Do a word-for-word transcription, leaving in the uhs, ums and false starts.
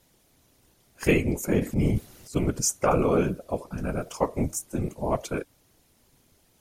Regen fällt nie, somit ist Dallol auch einer der trockensten Orte.